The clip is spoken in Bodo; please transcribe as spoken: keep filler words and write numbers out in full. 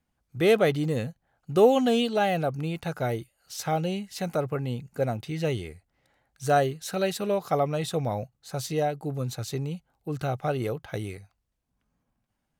बेबायदिनो द' नै लाइनआपनि थाखाय सानै सेटारफोरनि गोनांथि जायो, जाय सोलाय-सोल' खालामनाय समाव सासेया गुबुन सासेनि उल्था फारियाव थायो।